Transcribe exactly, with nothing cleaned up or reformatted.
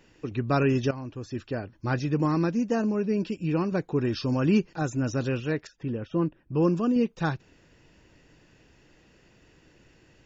که برای جهان توصیف کرد. مجید محمدی در مورد اینکه ایران و کره شمالی از نظر رکس تیلرسون به عنوان یک تهدید